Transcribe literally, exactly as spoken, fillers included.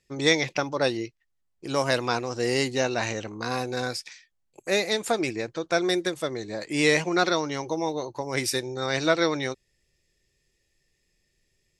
también están por allí. Y los hermanos de ella, las hermanas, e- en familia, totalmente en familia. Y es una reunión, como, como dicen, no es la reunión